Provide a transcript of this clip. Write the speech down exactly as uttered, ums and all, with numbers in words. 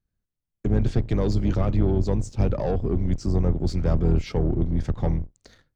im Endeffekt genauso wie Radio sonst halt auch irgendwie zu so einer großen Werbeshow irgendwie verkommen.